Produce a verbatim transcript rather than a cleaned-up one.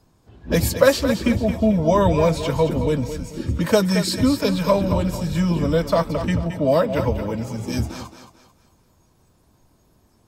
Especially people who were once Jehovah's Witnesses. Because the excuse that Jehovah's Witnesses use when they're talking to people who aren't Jehovah's Witnesses is,